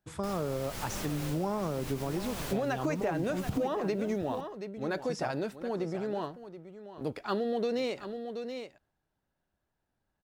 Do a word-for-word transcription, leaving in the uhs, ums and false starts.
euh, assez loin euh, devant les autres. Monaco était à neuf points au début du mois. Monaco était à neuf points au début du mois. Donc à un moment donné, à un moment donné.